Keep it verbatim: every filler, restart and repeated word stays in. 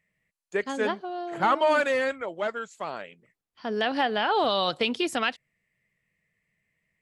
Dixon, hello. Come on in. The weather's fine. Hello, hello. Thank you so much.